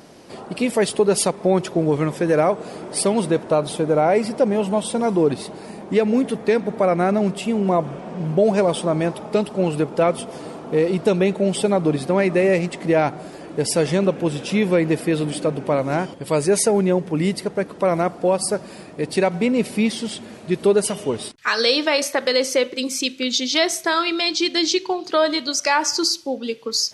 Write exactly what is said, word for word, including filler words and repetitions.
E quem faz toda essa ponte com o governo federal são os deputados federais e também os nossos senadores. E há muito tempo o Paraná não tinha uma, um bom relacionamento tanto com os deputados eh, e também com os senadores. Então a ideia é a gente criar essa agenda positiva em defesa do Estado do Paraná, é fazer essa união política para que o Paraná possa é, tirar benefícios de toda essa força. A lei vai estabelecer princípios de gestão e medidas de controle dos gastos públicos.